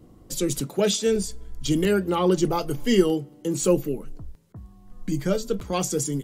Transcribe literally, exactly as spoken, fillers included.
answers to questions, generic knowledge about the field, and so forth. Because the processing